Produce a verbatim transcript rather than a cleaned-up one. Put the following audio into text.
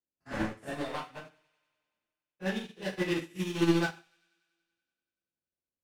ثانية واحدة. ثاني تلاتة الفيلم